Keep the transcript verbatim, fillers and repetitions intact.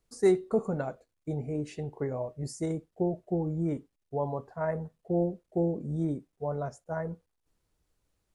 say coconut in Haitian Creole, you say cocoye. One more time, cocoye. One last time.